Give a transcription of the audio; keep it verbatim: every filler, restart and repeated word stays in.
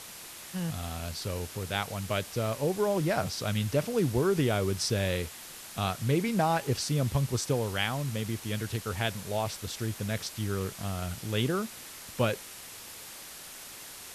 Mm. Uh, so for that one. But uh, overall, yes. I mean, definitely worthy, I would say. Uh, maybe not if C M Punk was still around. Maybe if The Undertaker hadn't lost the streak the next year uh, later. But